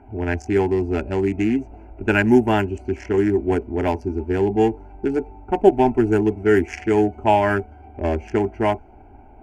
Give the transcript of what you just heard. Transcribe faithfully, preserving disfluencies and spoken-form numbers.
when I see all those uh, L E Ds. But then I move on just to show you what, what else is available. There's a couple bumpers that look very show car, uh, show truck.